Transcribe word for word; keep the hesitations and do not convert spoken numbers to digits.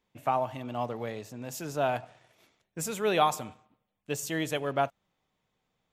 and follow him in all their ways. And this is uh, this is really awesome, this series that we're about to